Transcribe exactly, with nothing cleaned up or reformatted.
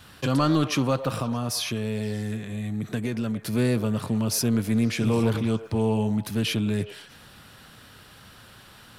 שמענו את תשובת החמאס שמתנגד למתווה, ואנחנו מעשה מבינים שלא הולך להיות פה מתווה של